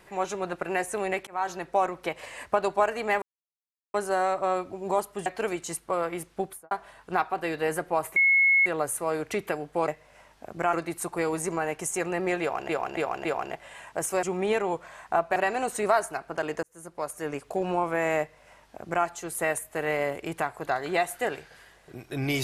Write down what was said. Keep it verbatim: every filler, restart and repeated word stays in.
možemo da prenesemo i neke važne poruke. Pa da uporedim, evo, za gospođu Petrović iz Pupsa napadaju da je zaposlila svoju čitavu porodicu, brarodicu koja uzima neke silne milione. Svoje Žumiru, prevremeno su i vas napadali da ste zaposlili kumove, braću, sestre i tako dalje. Jeste li?